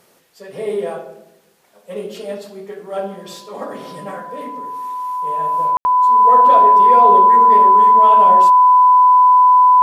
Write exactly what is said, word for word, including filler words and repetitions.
said, hey, uh, any chance we could run your story in our paper? And uh, so we worked out a deal that we were going to rerun our